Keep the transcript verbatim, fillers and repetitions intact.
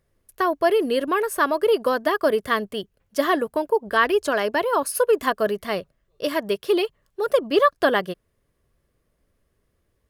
ରାସ୍ତା ଉପରେ ନିର୍ମାଣ ସାମଗ୍ରୀ ଗଦା କରିଥାନ୍ତି, ଯାହା ଲୋକଙ୍କୁ ଗାଡ଼ି ଚଳାଇବାରେ ଅସୁବିଧା କରିଥାଏ। ଏହା ଦେଖିଲେ ମୋତେ ବିରକ୍ତ ଲାଗେ।